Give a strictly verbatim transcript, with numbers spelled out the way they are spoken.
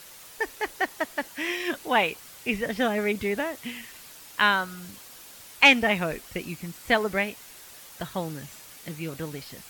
Wait, is that, shall I redo that? Um, and I hope that you can celebrate the wholeness of your delicious.